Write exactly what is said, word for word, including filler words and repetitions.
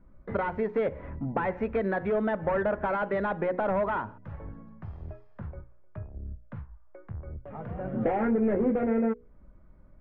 राशि से बाईसी के नदियों में बोल्डर करा देना बेहतर होगा। बांध नहीं बनाना।